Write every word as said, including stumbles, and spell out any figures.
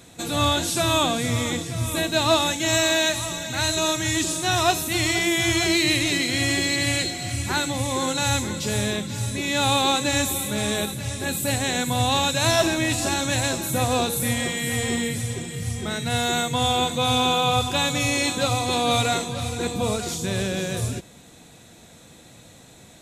تو شاهی صدای منو میشناسی، همونم که میاد اسمت مثل مادر میشم احساسی. منم آقا غمی دارم به پشت